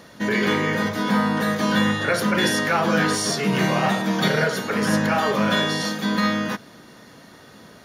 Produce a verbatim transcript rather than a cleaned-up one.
Ты расплескалась, синева, расплескалась.